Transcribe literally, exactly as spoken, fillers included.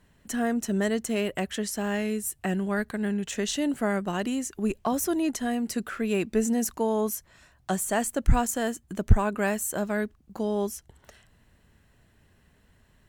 time to meditate, exercise, and work on our nutrition for our bodies, we also need time to create business goals, assess the process, the progress of our goals,